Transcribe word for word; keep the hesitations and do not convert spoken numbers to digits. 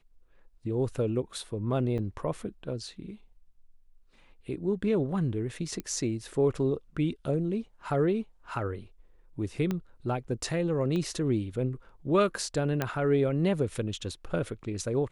The author looks for money and profit, does he? It will be a wonder if he succeeds, for it'll be only hurry, hurry, with him like the tailor on Easter Eve, and works done in a hurry are never finished as perfectly as they ought